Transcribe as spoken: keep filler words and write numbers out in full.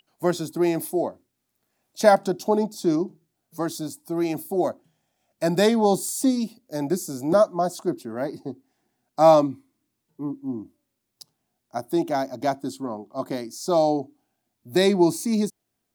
verses three and four. Chapter twenty-two, verses three and four. And they will see, and this is not my scripture, right? um, mm-mm. I think I, I got this wrong. Okay, so they will see his